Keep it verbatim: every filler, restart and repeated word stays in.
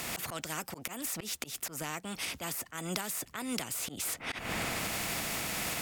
Frau Draco ganz wichtig zu sagen, dass anders anders hieß.